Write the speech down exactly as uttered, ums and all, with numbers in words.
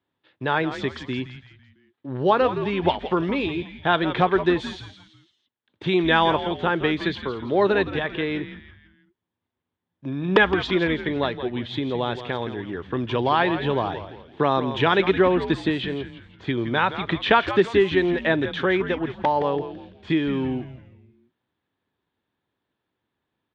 nine sixty. One of the, well, for me, having covered this team now on a full-time basis for more than a decade, never seen anything like what we've seen the last calendar year. From July to July, from Johnny Gaudreau's decision to Matthew Tkachuk's decision and the trade that would follow to